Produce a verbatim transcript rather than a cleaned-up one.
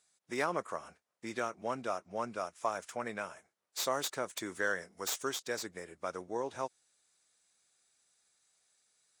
The Omicron, B one point one point five twenty-nine, SARS CoV two variant was first designated by the World Health